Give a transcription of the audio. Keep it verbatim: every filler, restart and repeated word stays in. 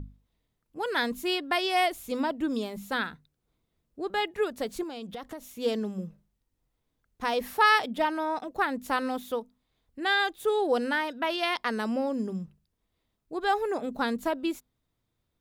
Wonante bɛyɛ simadu miensa wo bedru tachimandwa kase no mu. Paifa dwa no nkwanta no so na tu wo nan bɛyɛ anamon num. Wo behunu nkwanta bi